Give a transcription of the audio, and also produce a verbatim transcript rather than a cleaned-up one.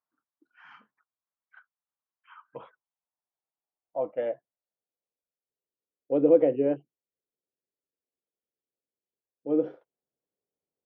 OK，我怎么感觉我怎